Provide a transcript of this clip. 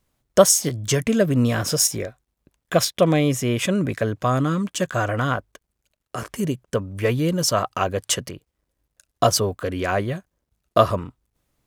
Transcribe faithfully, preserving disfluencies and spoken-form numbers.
तस्य जटिलविन्यासस्य, कस्टमैसेशन्विकल्पानां च कारणात् अतिरिक्तव्ययेन सह आगच्छति, असौकर्याय अहं